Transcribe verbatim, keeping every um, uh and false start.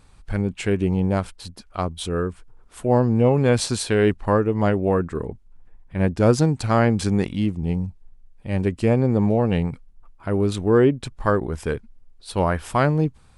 penetrating enough to observe, form no necessary part of my wardrobe, and a dozen times in the evening, and again in the morning, I was worried to part with it, so I finally